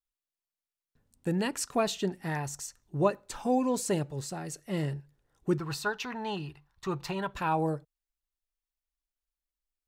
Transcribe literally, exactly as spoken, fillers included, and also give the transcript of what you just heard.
The next question asks, what total sample size n would the researcher need to obtain a power